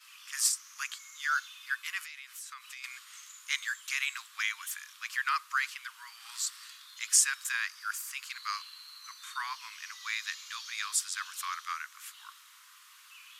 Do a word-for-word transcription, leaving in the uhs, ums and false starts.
Because, like, you're you're innovating something and you're getting away with it. Like, you're not breaking the rules, except that you're thinking about a problem in a way that nobody else has ever thought about it before.